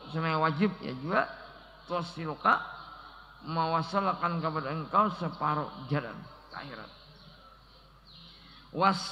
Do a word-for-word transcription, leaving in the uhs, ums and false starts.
Semai wajib ya juga tosiluka mewasalkan kepada engkau separuh jalan ke akhirat. Was